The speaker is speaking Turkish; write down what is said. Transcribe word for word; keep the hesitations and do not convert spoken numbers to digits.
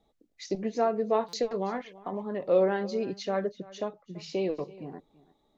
İşte güzel bir bahçe var ama hani öğrenciyi içeride tutacak bir şey yok yani.